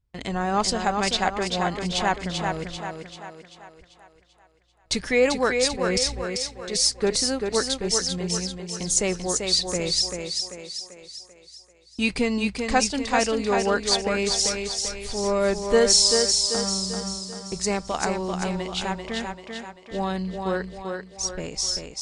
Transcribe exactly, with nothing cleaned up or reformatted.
And I also and have I also my chapter have one and chapter mode. To create a workspace, just go to the Workspaces menu and save workspace. You can you can custom title your workspace. For this um, example, I will name it chapter one workspace.